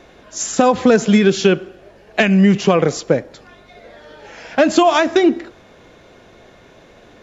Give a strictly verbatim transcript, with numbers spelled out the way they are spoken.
selfless leadership, and mutual respect. And so I think